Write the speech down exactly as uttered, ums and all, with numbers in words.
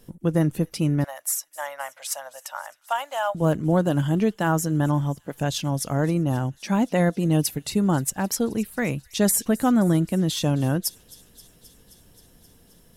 within fifteen minutes, ninety-nine percent of the time. Find out what more than one hundred thousand mental health professionals already know. Try Therapy Notes for two months absolutely free. Just click on the link in the show notes.